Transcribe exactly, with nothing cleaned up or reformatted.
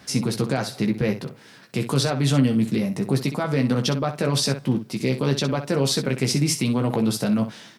In questo caso ti ripeto, che cosa ha bisogno il mio cliente? Questi qua vendono ciabatte rosse a tutti, che con le ciabatte rosse perché si distinguono quando stanno